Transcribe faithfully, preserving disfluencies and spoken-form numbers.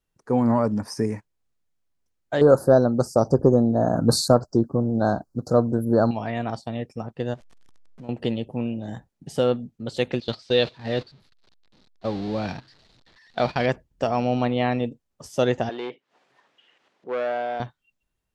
تكون عقد نفسية. ايوه فعلا، بس اعتقد ان مش شرط يكون متربي في بيئة معينة عشان يطلع كده. ممكن يكون بسبب مشاكل شخصية في حياته، او او حاجات عموما يعني أثرت عليه، و...